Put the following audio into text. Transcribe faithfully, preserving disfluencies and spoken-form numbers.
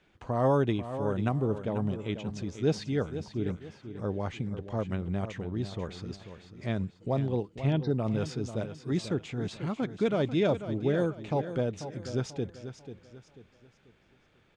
priority for a number of government agencies this year, including our Washington Department of Natural Resources. And one little tangent on this is that researchers have a good idea of where kelp beds existed